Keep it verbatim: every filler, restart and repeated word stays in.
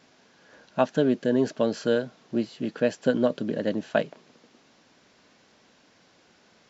after returning sponsor which requested not to be identified